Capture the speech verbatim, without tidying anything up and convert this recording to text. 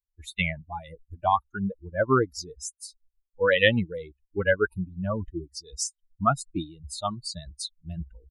understand by it the doctrine that whatever exists, or at any rate, whatever can be known to exist, must be in some sense mental.